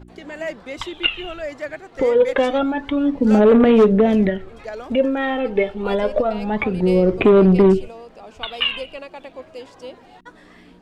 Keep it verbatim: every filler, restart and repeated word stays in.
Polkaramatun kumaluma Uganda. Gemara deh malakuang maki gor kedi. সবাই ঈদের কেনাকাটা করতে এসেছে